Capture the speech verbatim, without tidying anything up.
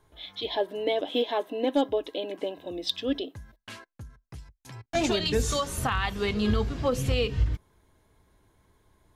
She has never, he has never bought anything for Miss Judy. It's actually so sad when, you know, people say